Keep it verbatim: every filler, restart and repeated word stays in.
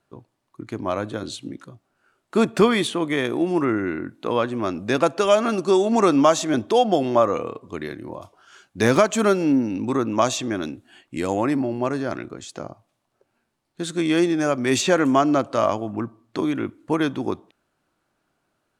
그렇게 말하지 않습니까? 그 더위 속에 우물을 떠가지만 내가 떠가는 그 우물은 마시면 또 목마르 거리니와 내가 주는 물은 마시면 영원히 목마르지 않을 것이다. 그래서 그 여인이 내가 메시아를 만났다 하고 물동이를 버려두고